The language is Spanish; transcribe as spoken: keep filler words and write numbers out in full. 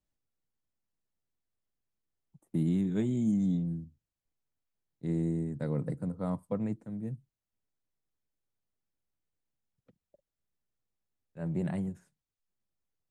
Sí, oye, y, eh, ¿te acordás cuando jugábamos Fortnite también? También años.